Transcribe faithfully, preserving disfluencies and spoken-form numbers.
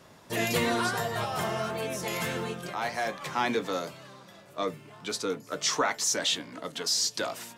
I had kind of a, a just a, a tracked session of just stuff.